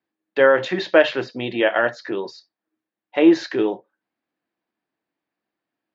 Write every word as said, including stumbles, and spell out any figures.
There are two specialist media art schools: Hayes School